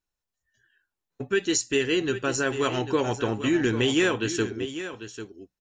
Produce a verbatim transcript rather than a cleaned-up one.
On peut espérer ne pas avoir encore entendu le meilleur de ce groupe.